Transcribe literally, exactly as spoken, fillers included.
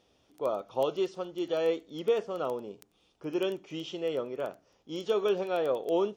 거짓 선지자의 입에서 나오니 그들은 귀신의 영이라 이적을 행하여 온